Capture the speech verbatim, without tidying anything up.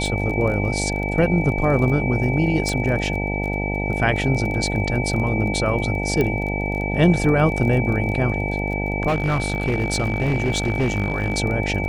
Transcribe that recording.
efforts of the Royalists threatened the Parliament with immediate subjection. The factions and discontents among themselves in the city, and throughout the neighboring counties, prognosticated some dangerous division or insurrection.